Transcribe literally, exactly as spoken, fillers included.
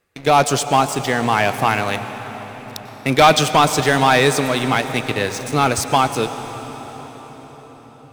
God's response to Jeremiah, finally. And God's response to Jeremiah isn't what you might think it is. It's not a response of